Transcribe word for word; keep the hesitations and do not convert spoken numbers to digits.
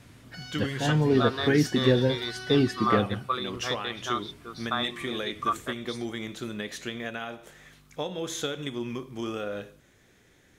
Doing the family that prays together stays together. You know, trying to manipulate the finger moving into the next string, and I almost certainly will will uh,